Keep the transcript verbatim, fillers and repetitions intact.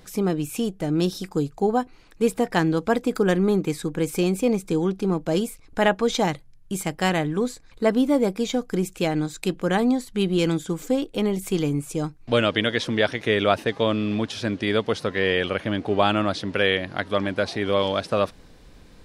próxima visita a México y Cuba, destacando particularmente su presencia en este último país para apoyar y sacar a luz la vida de aquellos cristianos que por años vivieron su fe en el silencio. Bueno, opino que es un viaje que lo hace con mucho sentido, puesto que el régimen cubano no siempre actualmente ha sido ha estado